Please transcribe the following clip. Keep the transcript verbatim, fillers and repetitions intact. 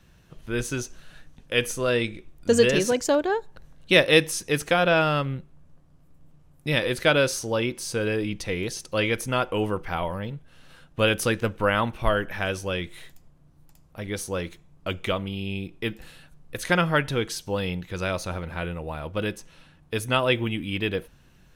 This is, it's like. Does it this, taste like soda? Yeah, it's it's got um. Yeah, it's got a slight soda-y taste. Like, it's not overpowering, but it's like the brown part has like, I guess like a gummy. It it's kind of hard to explain because I also haven't had it in a while. But it's it's not like when you eat it, it